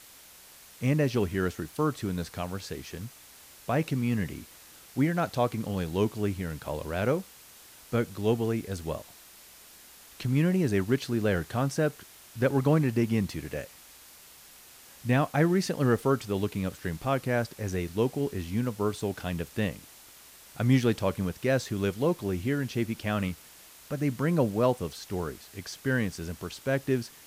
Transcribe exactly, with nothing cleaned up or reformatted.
And as you'll hear us refer to in this conversation, by community, we are not talking only locally here in Colorado, but globally as well. Community is a richly layered concept that we're going to dig into today. Now, I recently referred to the Looking Upstream podcast as a local is universal kind of thing. I'm usually talking with guests who live locally here in Chaffee County, but they bring a wealth of stories, experiences, and perspectives